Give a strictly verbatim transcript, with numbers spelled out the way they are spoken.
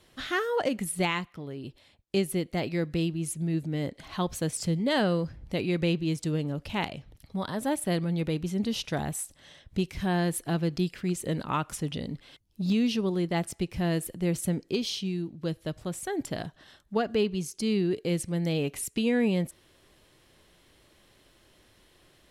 How exactly is it that your baby's movement helps us to know that your baby is doing okay? Well, as I said, when your baby's in distress because of a decrease in oxygen, usually that's because there's some issue with the placenta. What babies do is when they experience